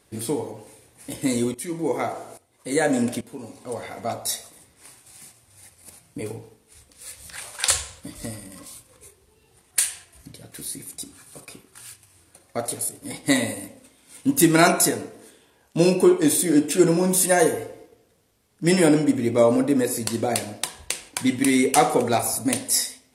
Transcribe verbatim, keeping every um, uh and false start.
so you tube ha e ya min kipuno e wa ha but mewo two fifty. Okay. What you say? Intimrantian. Munko esu etuo no munsua ye. Minnuanom bibiri ba o mo de message ba ye. Bibiri akoblasment.